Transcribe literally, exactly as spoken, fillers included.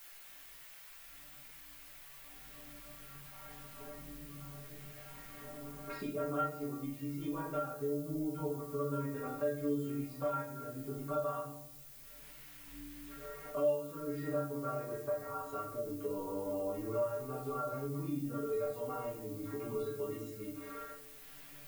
Sì, al massimo dici sì, guardate, un mutuo fortunatamente vantaggioso, i risparmi, l'aiuto di papà. Oh, sono riuscito a comprare questa casa, appunto, in una, una zona tranquilla, dove casomai in futuro se potessi